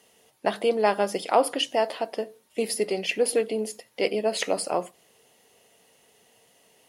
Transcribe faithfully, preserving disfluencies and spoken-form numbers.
Nachdem Lara sich ausgesperrt hatte, rief sie den Schlüsseldienst, der ihr das Schloss aufmachte.